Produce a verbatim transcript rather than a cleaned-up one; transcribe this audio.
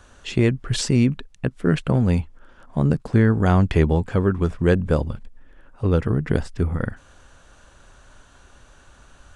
she had perceived, at first only, on the clear round table covered with red velvet, a letter addressed to her.